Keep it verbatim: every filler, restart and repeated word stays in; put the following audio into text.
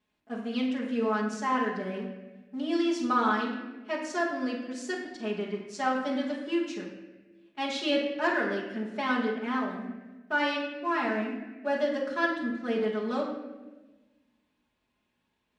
of the interview on Saturday, Neely's mind had suddenly precipitated itself into the future, and she had utterly confounded Alan by inquiring whether the contemplated elope